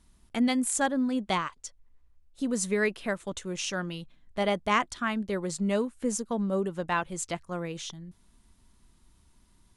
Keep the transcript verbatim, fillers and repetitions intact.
And then suddenly that. He was very careful to assure me that at that time there was no physical motive about his declaration.